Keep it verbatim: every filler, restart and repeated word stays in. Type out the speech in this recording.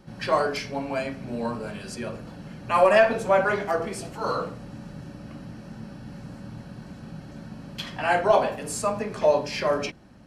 charged one way more than is the other. Now what happens if I bring our piece of fur and I rub it? It's something called charging.